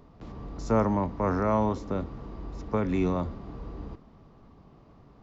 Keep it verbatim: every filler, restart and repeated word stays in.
сарма пожалуйста спалила